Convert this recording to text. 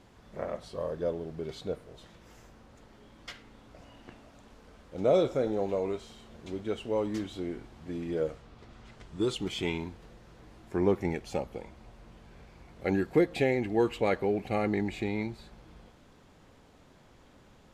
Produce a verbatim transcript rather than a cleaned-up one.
Ah, sorry, I got a little bit of sniffles. Another thing you'll notice, we just well use the, the uh, this machine for looking at something. And your quick change works like old-timey machines.